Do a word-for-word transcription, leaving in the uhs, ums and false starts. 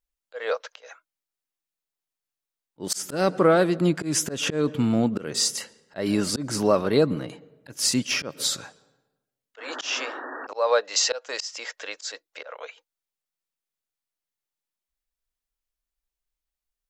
Рётке. Уста праведника источают мудрость, а язык зловредный отсечется. Притчи, глава десятая, стих тридцать первый.